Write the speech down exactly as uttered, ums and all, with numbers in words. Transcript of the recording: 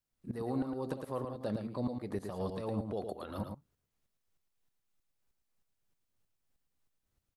de una u otra forma también como que te sabotea un poco, ¿no?